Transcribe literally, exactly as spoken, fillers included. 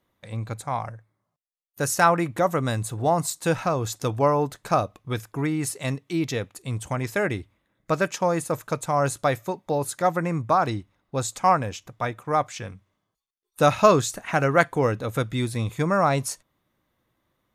in Qatar. The Saudi government wants to host the World Cup with Greece and Egypt in twenty thirty, but the choice of Qatar's by football's governing body was tarnished by corruption. The host had a record of abusing human rights